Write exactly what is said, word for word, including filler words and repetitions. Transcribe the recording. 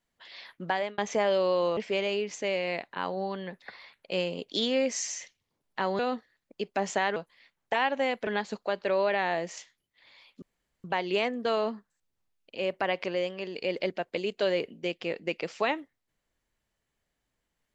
va demasiado, prefiere irse a un eh, I S, a un y pasar tarde, pero unas sus cuatro horas valiendo eh, para que le den el, el- el papelito de, de que, de que fue.